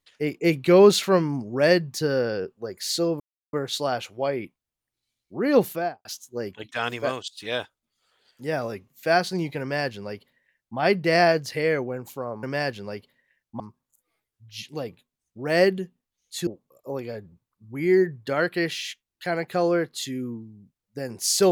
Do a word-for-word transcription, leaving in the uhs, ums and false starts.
It it goes from red to, like, silver slash white real fast, like Like Donnie fa Most, yeah. Yeah, like, faster than you can imagine, like, my dad's hair went from imagine, like, m j like, red to, like, a weird darkish kinda color to then sil